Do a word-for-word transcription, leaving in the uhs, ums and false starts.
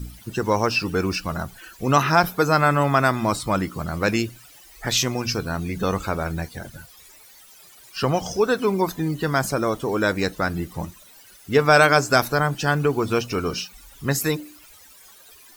که باهاش روبروش کنم، اونا حرف بزنن و منم ماسمالی کنم، ولی پشیمون شدم لیدا رو خبر نکردم. شما خودتون گفتین که مسئلات اولویت بندی کن. یه ورق از دفترم کند و گذاشت جلوش، مثل این